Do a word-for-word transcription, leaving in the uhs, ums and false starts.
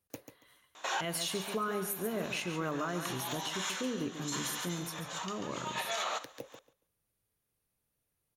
As she flies there, she realizes that she truly understands her powers.